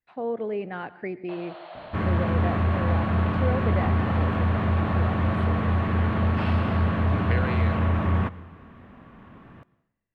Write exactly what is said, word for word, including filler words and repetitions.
totally not creepy the way that the Taroba deck